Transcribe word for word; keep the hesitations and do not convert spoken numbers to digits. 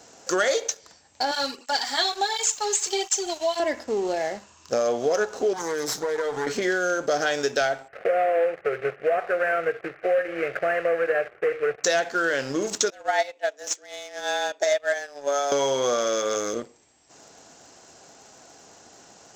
Great. Um, but how am I supposed to get to the water cooler? The water cooler is right over here behind the dock twelve, so just walk around the two forty and climb over that stapler stacker and move to the right of this ream of paper and we'll... Uh,